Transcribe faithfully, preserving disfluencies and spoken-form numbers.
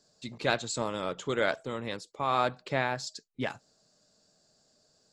You can catch us on uh, Twitter at Thrown Hands Podcast. Yeah.